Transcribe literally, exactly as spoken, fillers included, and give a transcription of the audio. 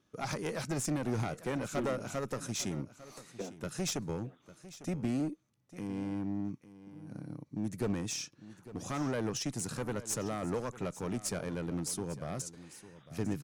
אחד הסצנריוהات, כן? אחד התרחישים. תרחיש שבו טיבי מתגמש, מוכן אולי להושיט איזה חבל הצלה לא רק לקואליציה אלא למנסור עבאס,